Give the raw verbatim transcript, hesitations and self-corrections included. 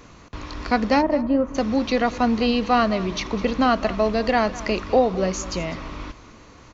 Когда родился Бутеров Андрей Иванович, губернатор Волгоградской области?